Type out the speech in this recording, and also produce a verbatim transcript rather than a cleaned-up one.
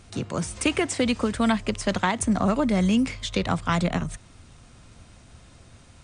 G-Bus. Tickets für die Kulturnacht gibt es für dreizehn Euro. Der Link steht auf Radio R